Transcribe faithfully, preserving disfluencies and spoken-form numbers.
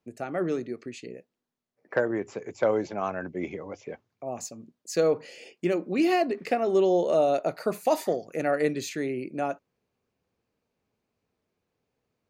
the time. I really do appreciate it. Kirby, it's it's always an honor to be here with you. Awesome. So, you know, we had kind of little uh, a kerfuffle in our industry not